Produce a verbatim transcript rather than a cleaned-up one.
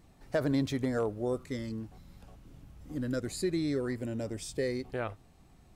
have an engineer working in another city or even another state. Yeah.